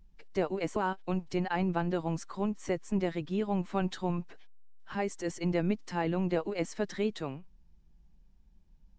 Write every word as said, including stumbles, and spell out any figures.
der U S A und den Einwanderungsgrundsätzen der Regierung von Trump, heißt es in der Mitteilung der U S-Vertretung.